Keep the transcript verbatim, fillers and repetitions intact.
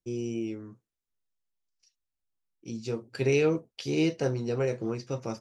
Y, y yo creo que también llamaría como a mis papás